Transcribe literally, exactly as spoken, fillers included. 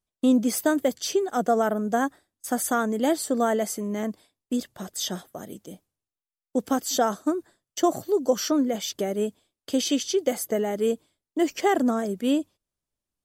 Hindistan və Çin adalarında Sasanilər sülaləsindən bir padşah var idi. Bu padşahın çoxlu qoşun ləşkəri, keşikçi dəstələri, nökər naibi